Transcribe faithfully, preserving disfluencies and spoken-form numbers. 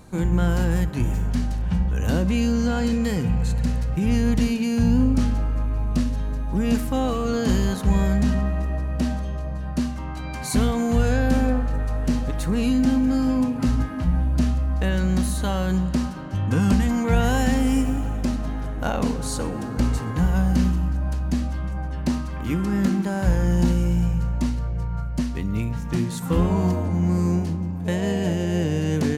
My dear, but I'll be lying next here to you. We fall as one, somewhere between the moon and the sun, burning bright our soul tonight. You and I, beneath this full moon paradise.